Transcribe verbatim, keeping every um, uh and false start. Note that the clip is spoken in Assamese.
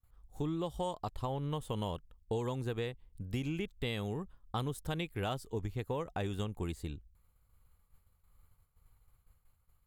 ষোল্লশ আঠাৱন্ন চনত ঔৰংজেবে দিল্লীত তেওঁৰ আনুষ্ঠানিক ৰাজ অভিষেকৰ আয়োজন কৰিছিল।